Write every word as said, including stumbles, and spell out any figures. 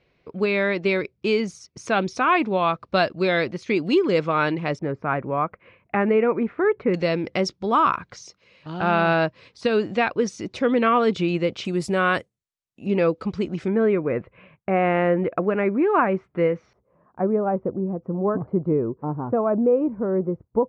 where there is some sidewalk, but where the street we live on has no sidewalk, and they don't refer to them as blocks. Oh. Uh, so that was terminology that she was not, you know, completely familiar with. And when I realized this, I realized that we had some work to do. Uh-huh. So I made her this book